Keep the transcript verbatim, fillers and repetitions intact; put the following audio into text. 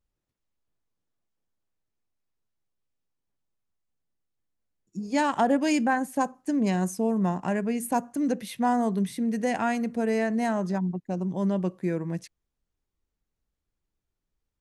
Ya arabayı ben sattım ya, sorma. Arabayı sattım da pişman oldum. Şimdi de aynı paraya ne alacağım bakalım, ona bakıyorum açık.